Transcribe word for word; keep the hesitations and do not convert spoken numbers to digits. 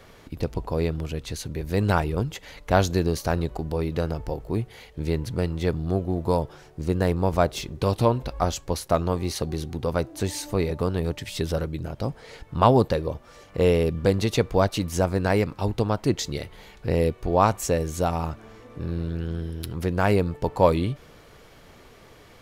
I te pokoje możecie sobie wynająć. Każdy dostanie kuboida na pokój, więc będzie mógł go wynajmować dotąd, aż postanowi sobie zbudować coś swojego, no i oczywiście zarobi na to. Mało tego, yy, będziecie płacić za wynajem automatycznie. Yy, płacę za yy, wynajem pokoi